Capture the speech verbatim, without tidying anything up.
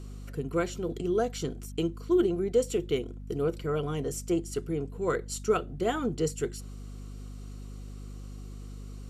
congressional elections, including redistricting. The North Carolina State Supreme Court struck down districts